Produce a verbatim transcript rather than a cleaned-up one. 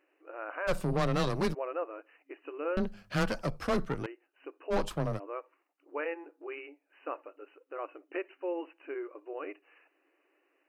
uh, have for one another, with one another, is to learn how to appropriately support one another when we suffer. There's, there are some pitfalls to avoid.